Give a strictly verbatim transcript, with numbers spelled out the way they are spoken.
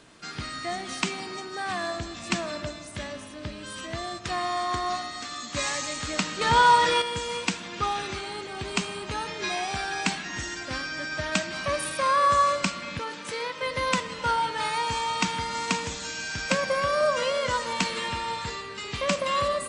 당신의 마음처럼 살 수 있을까? 가장 큰 별이 보이는 우리 동네 따뜻한 햇살 꽃이 피는 봄에 그대 위로해요 그대